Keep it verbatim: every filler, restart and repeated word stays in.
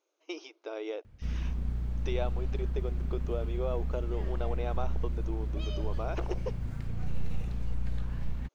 Y todavía te ibas muy triste con, con tus amigos a buscar una moneda más donde tu, donde tu mamá.